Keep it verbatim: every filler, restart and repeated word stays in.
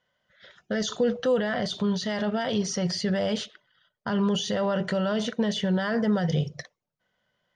L'escultura es conserva i s'exhibeix al Museu Arqueològic Nacional de Madrid.